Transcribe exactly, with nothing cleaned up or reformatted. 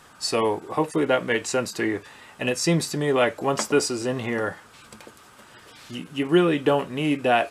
So hopefully that made sense to you. And it seems to me like once this is in here, you, you really don't need that